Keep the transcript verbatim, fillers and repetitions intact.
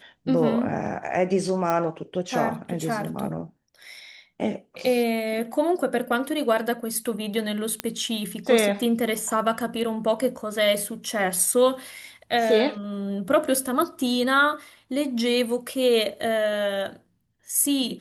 Boh, Mhm. eh, è disumano tutto ciò, Certo, è certo. disumano. E, E comunque per quanto riguarda questo video nello specifico, se sì, ti interessava capire un po' che cosa è successo, sì, ehm, proprio stamattina leggevo che eh, sì.